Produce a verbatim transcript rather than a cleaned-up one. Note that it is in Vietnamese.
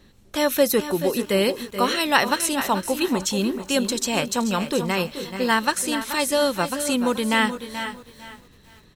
Theo phê duyệt của Bộ Y tế, có hai loại vaccine phòng covid mười chín tiêm cho trẻ trong nhóm tuổi này là vaccine Pfizer và vaccine Moderna.